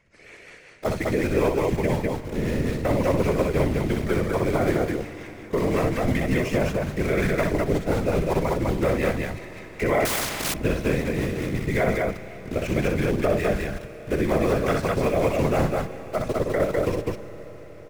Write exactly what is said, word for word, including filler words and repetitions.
Así que desde la oposición estamos tratando de obtener el radio con una ambiciosa y realista propuesta de la parlamentaria que va desde mitigar la subida tributaria derivada de la tasa de la basura hasta tocar